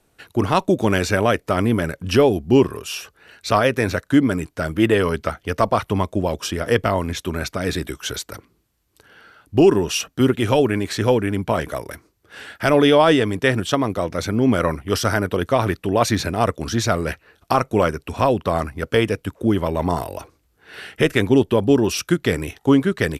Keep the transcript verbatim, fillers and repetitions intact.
Kun hakukoneeseen laittaa nimen Joe Burrus, saa etensä kymmenittäin videoita ja tapahtumakuvauksia epäonnistuneesta esityksestä. Burrus pyrki Houdiniksi Houdinin paikalle. Hän oli jo aiemmin tehnyt samankaltaisen numeron, jossa hänet oli kahlittu lasisen arkun sisälle, arkku laitettu hautaan ja peitetty kuivalla maalla. Hetken kuluttua Burrus kykeni kuin kykenikin